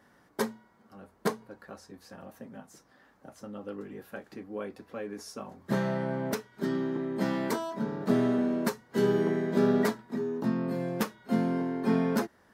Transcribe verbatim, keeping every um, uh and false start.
kind of percussive sound. I think that's that's another really effective way to play this song.